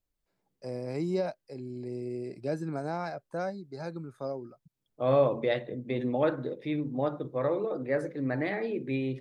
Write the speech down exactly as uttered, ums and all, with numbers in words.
آه هي اللي جهاز المناعة بتاعي بيهاجم الفراولة. اه، بيعت... بالمواد، في مواد في الفراولة جهازك المناعي